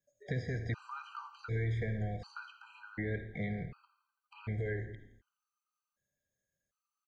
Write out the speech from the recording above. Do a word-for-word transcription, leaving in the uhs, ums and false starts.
This is the observation of fear in the world.